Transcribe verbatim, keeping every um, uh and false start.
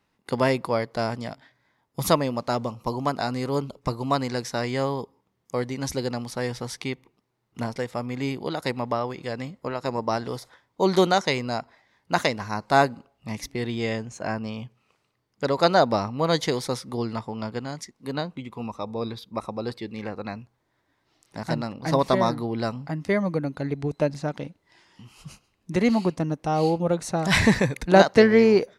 kabay kwarta nya. Unsa may matabang paguman ani ron, paguman nilag sayaw or di nas laga na mo sayaw sa skip nasa family, wala kay mabawi gani, wala kay mabalos. Although na kay na na kay nahatag nga experience ani. Pero kana ba, mo na siya usas goal na ko nga ganan ganan gyud ko makabalos makabalos yun nila tanan. Naka nang sa ta magulang. Unfair mo gunang kalibutan sa kay. Diri mo gud na tawo murag sa lottery